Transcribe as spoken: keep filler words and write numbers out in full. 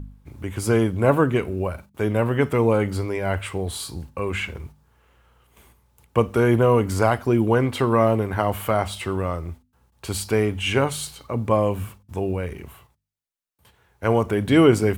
because they never get wet. They never get their legs in the actual ocean. But they know exactly when to run and how fast to run to stay just above the wave. And what they do is they